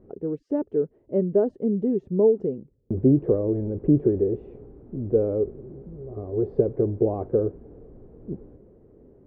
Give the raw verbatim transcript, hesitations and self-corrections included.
the receptor and thus induce molting. In vitro, in the Petri dish, the uh, receptor blocker